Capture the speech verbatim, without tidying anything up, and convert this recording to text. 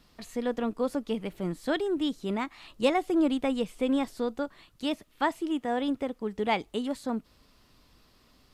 Marcelo Troncoso, que es defensor indígena, y a la señorita Yesenia Soto, que es facilitadora intercultural. Ellos son